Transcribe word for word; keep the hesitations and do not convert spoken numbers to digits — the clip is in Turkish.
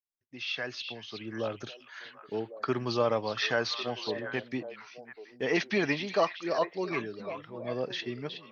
Shell sponsoru yıllardır. O kırmızı araba, Shell sponsoru hep bir ya F bir deyince ilk aklı, aklı o geliyordu. Ona da şeyim yok.